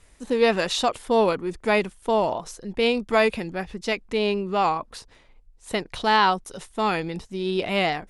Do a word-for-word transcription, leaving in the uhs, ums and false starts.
The river shot forward with greater force, and being broken by projecting rocks, sent clouds of foam into the air.